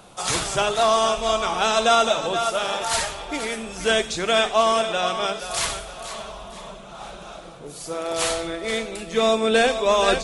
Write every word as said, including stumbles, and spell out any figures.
سلام علی الحسین این ذکر عالم حسین این جمله با